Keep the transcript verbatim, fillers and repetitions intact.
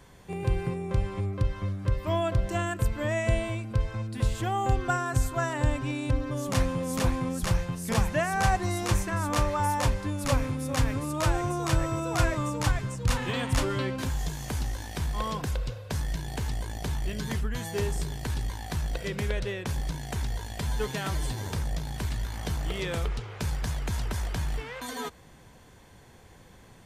For dance break to show my swaggy moves, swag, swag, swag, swag, cause that is how I do. Swag, swag, swag, swag, swag, swag. Dance break. Uh. Didn't reproduce this. Okay, maybe I did. Still counts. Yeah.